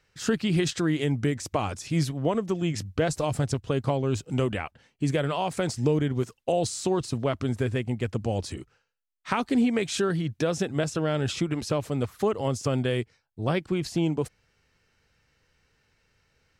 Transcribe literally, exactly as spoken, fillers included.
tricky history in big spots. He's one of the league's best offensive play callers, no doubt. He's got an offense loaded with all sorts of weapons that they can get the ball to. How can he make sure he doesn't mess around and shoot himself in the foot on Sunday like we've seen before?